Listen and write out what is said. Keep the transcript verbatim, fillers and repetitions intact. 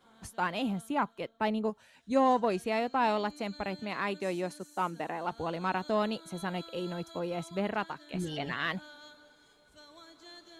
vastaan. Eihän siakke, tai niinku, joo, voi siellä jotain olla tsemppareita. Meidän äiti on juossut Tampereella puolimaratoni. Se sanoi, että ei noit voi edes verrata keskenään. Niin.